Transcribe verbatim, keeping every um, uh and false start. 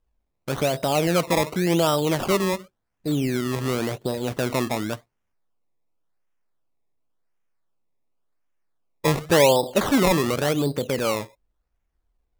O sea, estaba viendo por aquí una, una serie y me, me, estoy, me estoy contando. Esto es un anime realmente, pero